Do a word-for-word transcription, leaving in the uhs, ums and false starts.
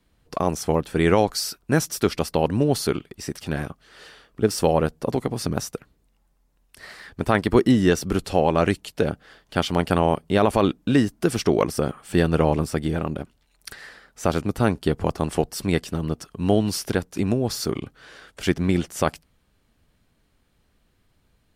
ansvaret för Iraks näst största stad Mosul i sitt knä blev svaret att åka på semester. Med tanke på I S brutala rykte kanske man kan ha i alla fall lite förståelse för generalens agerande. Särskilt med tanke på att han fått smeknamnet Monstret i Mosul för sitt milt sagt